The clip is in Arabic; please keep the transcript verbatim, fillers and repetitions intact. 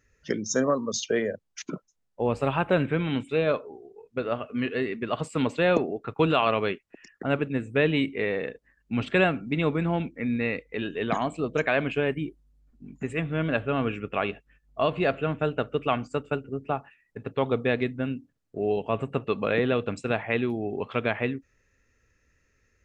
في السينما المصريه. هو صراحة الفيلم المصرية بالأخ- م- بالأخص المصرية وككل عربية، أنا بالنسبة لي آه، المشكلة بيني وبينهم إن ال- العناصر اللي قلت لك عليها من شوية دي تسعين في المية من الأفلام أنا مش بتراعيها. أه في أفلام فلتة بتطلع، مسلسلات فلتة بتطلع أنت بتعجب بيها جدا، وغلطتها بتبقى قليلة وتمثيلها حلو وإخراجها حلو.